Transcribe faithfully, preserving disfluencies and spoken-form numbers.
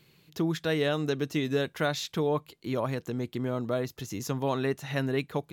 Torsdag igen, det betyder Trash Talk. Jag heter Micke Mjörnbergs, precis som vanligt. Henrik